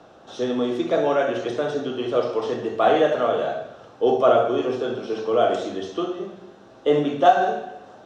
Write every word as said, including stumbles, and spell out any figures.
Se modifican horarios que están sendo utilizados por xente para ir a traballar ou para acudir aos centros escolares e de estudio, en mitad